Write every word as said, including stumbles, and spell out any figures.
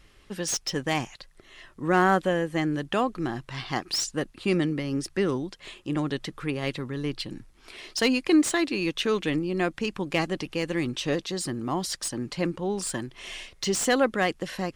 to that, rather than the dogma, perhaps, that human beings build in order to create a religion. So you can say to your children, you know, people gather together in churches and mosques and temples and to celebrate the fact